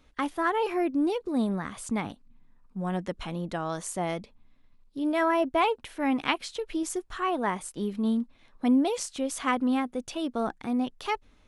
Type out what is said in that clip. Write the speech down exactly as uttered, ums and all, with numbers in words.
"I thought I heard nibbling last night," one of the penny dolls said. "You know, I begged for an extra piece of pie last evening when Mistress had me at the table, and it kept..."